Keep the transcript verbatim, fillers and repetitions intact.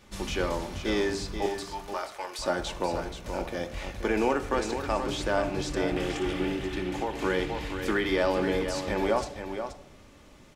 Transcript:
Show is old school platform side scrolling, okay? But in order for us to accomplish that in this day and age, we needed to incorporate three D elements, and we also and we also